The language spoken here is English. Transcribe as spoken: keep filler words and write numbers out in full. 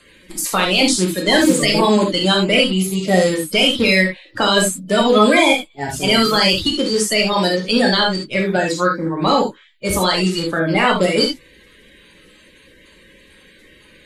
It's financially for them to stay home with the young babies because daycare costs double the rent. Absolutely. And it was like he could just stay home. And, you know, now that everybody's working remote, it's a lot easier for him now. But it,